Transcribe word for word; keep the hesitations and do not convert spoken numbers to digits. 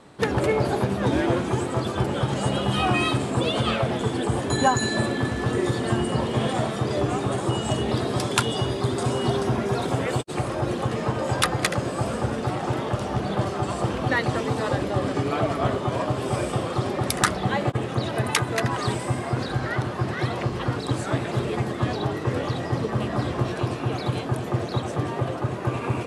Ja. Nein, ich glaube nicht gerade.